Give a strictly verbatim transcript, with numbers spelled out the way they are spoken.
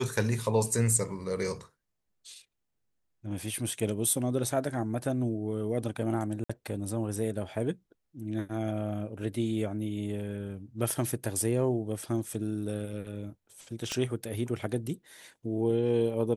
بتخليك خلاص تنسى الرياضة. ما فيش مشكلة. بص أنا أقدر أساعدك عامة و- وأقدر كمان أعمل لك نظام غذائي لو حابب. أنا أوريدي يعني آه، بفهم في التغذية وبفهم في ال- في التشريح والتأهيل والحاجات دي، وأقدر